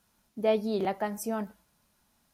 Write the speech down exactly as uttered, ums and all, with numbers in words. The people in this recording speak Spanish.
De allí la canción.